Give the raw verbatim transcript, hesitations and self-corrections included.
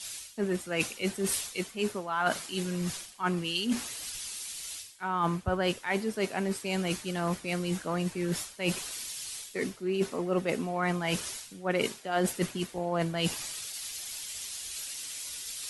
because it's like it's just it takes a lot even on me. Um, but like I just like understand like you know families going through like their grief a little bit more and like what it does to people and like